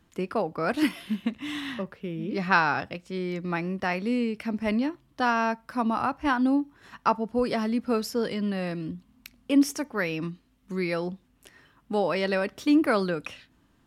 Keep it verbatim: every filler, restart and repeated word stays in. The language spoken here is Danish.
Det går godt. Okay. Jeg har rigtig mange dejlige kampagner, der kommer op her nu. Apropos, jeg har lige postet en øhm, Instagram reel, hvor jeg laver et clean girl look.